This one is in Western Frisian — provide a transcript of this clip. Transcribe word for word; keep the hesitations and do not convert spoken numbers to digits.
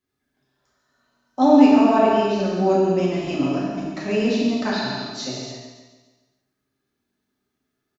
Al dy âlde izderen muorren binne himele en kreas yn 'e kachel set.